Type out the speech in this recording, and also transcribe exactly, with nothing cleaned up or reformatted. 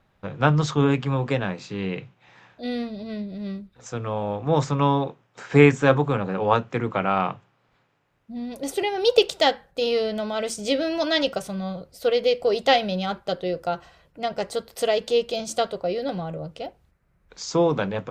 何の衝撃も受けないし、うんうんうん。その、もうそのフェーズは僕の中で終わってるから、うん、でそれも見てきたっていうのもあるし、自分も何かその、それでこう痛い目にあったというか、なんかちょっと辛い経験したとかいうのもあるわけ？そうだね。やっ